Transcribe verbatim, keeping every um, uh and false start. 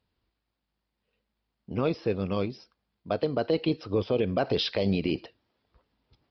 Noiz edo noiz, baten batek hitz gozoren bat eskaini dit.